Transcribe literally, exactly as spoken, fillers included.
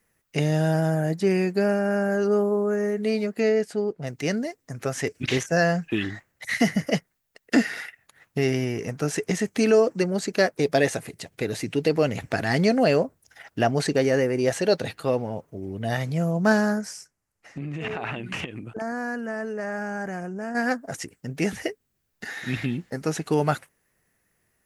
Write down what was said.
Ha llegado el niño Jesús, ¿me entiendes? Entonces, esa, Sí. eh, entonces, ese estilo de música eh, para esa fecha. Pero si tú te pones para Año Nuevo, la música ya debería ser otra. Es como un año más. Ya entiendo. La, la, la, la, la. Así, ¿entiendes? Ujú. Entonces, como más.